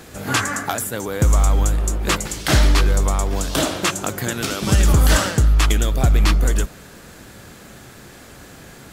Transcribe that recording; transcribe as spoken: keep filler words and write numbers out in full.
I say wherever I want, yeah. I do whatever I want. I'm counting up money for fun. You know, popping these purchase.